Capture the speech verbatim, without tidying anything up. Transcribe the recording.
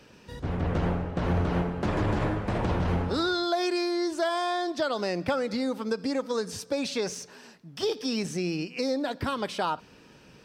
Ladies and gentlemen, coming to you from the beautiful and spacious Geek Easy in a comic shop.